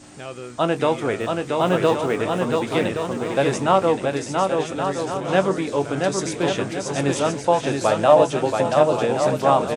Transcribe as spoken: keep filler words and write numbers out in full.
Now the unadulterated, the, uh, unadulterated, unadulterated, unadulterated, unadulterated, that is not open, that is not open, never be open to suspicion, and is unfaulted by knowledgeable contemplatives and Brahmins.